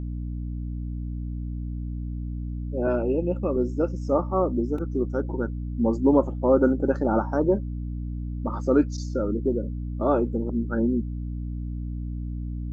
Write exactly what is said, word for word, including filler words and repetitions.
آه، ايام رخمه بالذات الصراحه، بالذات انتوا دفعتكم كانت مظلومه في الحوار ده، اللي انت داخل على حاجه ما حصلتش قبل كده. اه انت مفاهيم.